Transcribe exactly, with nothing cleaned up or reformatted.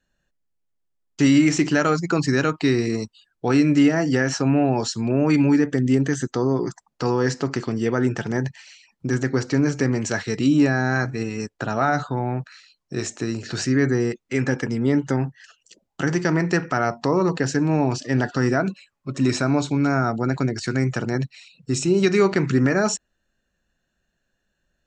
Sí, sí, claro, es que considero que hoy en día ya somos muy, muy dependientes de todo, todo esto que conlleva el Internet, desde cuestiones de mensajería, de trabajo, este, inclusive de entretenimiento. Prácticamente para todo lo que hacemos en la actualidad utilizamos una buena conexión a Internet. Y sí, yo digo que en primeras